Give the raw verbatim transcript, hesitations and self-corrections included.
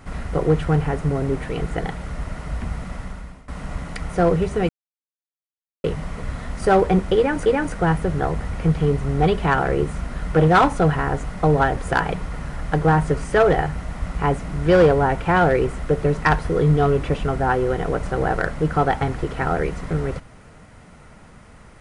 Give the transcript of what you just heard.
but which one has more nutrients in it. So here's some examples. So an eight ounce, eight ounce glass of milk contains many calories, but it also has a lot inside. A glass of soda has really a lot of calories, but there's absolutely no nutritional value in it whatsoever. We call that empty calories.